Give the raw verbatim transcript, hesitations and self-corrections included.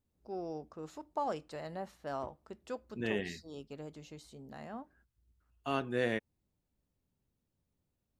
축구 그 풋볼 있죠, 엔에프엘. 그쪽부터 네. 혹시 얘기를 해주실 수 있나요? 아, 네.